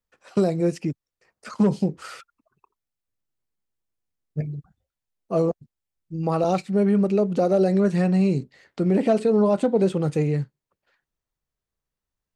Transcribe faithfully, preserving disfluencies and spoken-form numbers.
Language की। तो और महाराष्ट्र में भी मतलब ज्यादा लैंग्वेज है नहीं, तो मेरे ख्याल से अरुणाचल प्रदेश होना चाहिए।